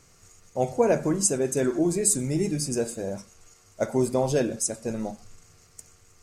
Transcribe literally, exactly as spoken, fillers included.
En quoi la police avait-elle osé se mêler de ses affaires ? À cause d'Angèle, certainement.